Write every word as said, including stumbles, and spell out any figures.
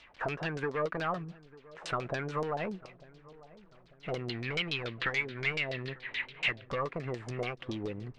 Sometimes a broken arm, sometimes a leg, and many a brave man had broken his neck even.